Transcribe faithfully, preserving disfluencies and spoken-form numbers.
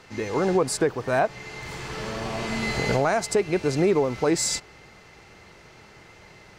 We're going to go ahead and stick with that. Um, and last take and get this needle in place.